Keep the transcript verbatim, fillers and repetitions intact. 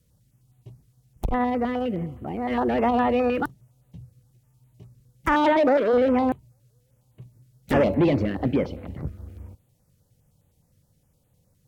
A ver, fíjense, empiecen.